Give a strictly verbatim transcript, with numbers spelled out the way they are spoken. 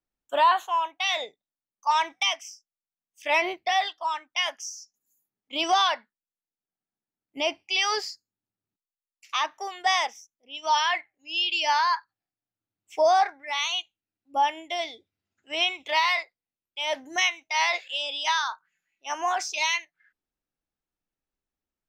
prefrontal cortex, frontal cortex, reward, nucleus accumbens, reward media, forebrain bundle, ventral tegmental area, emotion